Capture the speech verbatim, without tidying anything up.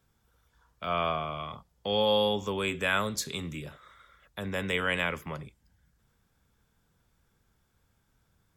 uh, all the way down to India. And then they ran out of money.